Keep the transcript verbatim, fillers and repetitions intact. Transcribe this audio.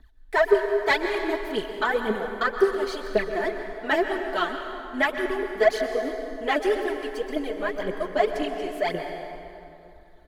కవి తన్వీర్ నఖ్వీ ఆయనను అబ్దుల్ రషీద్ గర్దార్, మెహబూబ్ ఖాన్, నటుడు, దర్శకుడు నజీర్ వంటి చిత్ర నిర్మాతలకు పరిచయం చేశారు.